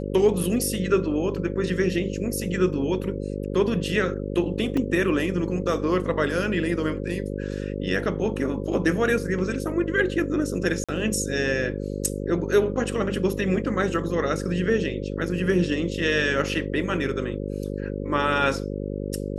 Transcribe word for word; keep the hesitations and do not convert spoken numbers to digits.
todos um em seguida do outro, depois Divergente um em seguida do outro, todo dia, todo, o tempo inteiro lendo no computador, trabalhando e lendo ao mesmo tempo, e acabou que eu, pô, devorei os livros. Eles são muito divertidos, né, são interessantes. é... eu, eu particularmente gostei muito mais de Jogos Vorazes que do Divergente, mas o Divergente é, eu achei bem maneiro também. Mas